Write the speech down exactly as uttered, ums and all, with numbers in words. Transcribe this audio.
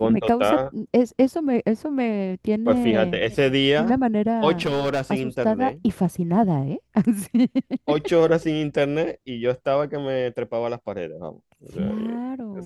me punto causa, está. es, eso me, eso me Pues tiene fíjate, ese de una día, manera ocho horas sin asustada internet, y fascinada, ¿eh? Así. ocho horas sin internet y yo estaba que me trepaba a las paredes, vamos. O sea, eh, Claro.